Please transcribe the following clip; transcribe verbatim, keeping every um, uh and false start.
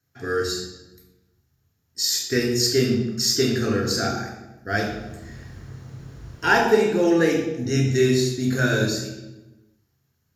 versus skin skin skin color aside, right? I think Gold Lake did this because